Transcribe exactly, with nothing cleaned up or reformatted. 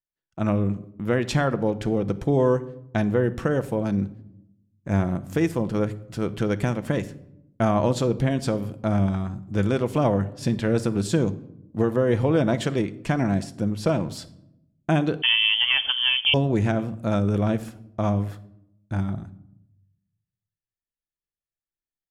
and I'm very charitable toward the poor and very prayerful and uh, faithful to the to, to the Catholic faith. Uh, also, the parents of uh, the Little Flower, Saint Teresa of Lisieux, were very holy and actually canonized themselves. And we have uh, the life of uh,